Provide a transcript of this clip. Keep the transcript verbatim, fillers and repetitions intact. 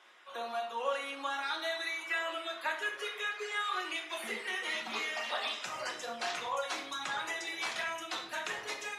तो मैं गोली मारांगे मेरी जान में खचर चिकर दियावेंगे पसीने देखिए तो मैं गोली मारांगे मेरी जान में खचर चिकर